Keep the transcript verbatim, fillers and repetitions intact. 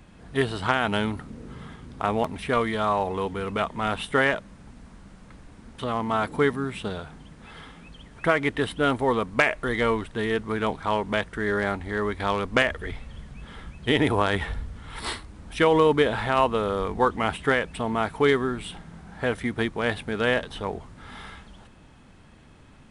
This is High Noon. I want to show y'all a little bit about my strap, some of my quivers. Uh, try to get this done before the battery goes dead. We don't call it a battery around here, we call it a battery. Anyway, show a little bit how to work my straps on my quivers. Had a few people ask me that, so